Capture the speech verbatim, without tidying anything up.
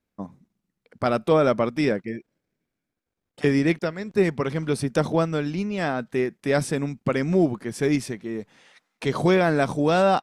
No, para toda la partida, que, que directamente, por ejemplo, si estás jugando en línea, te, te hacen un pre-move, que se dice, que, que juegan la jugada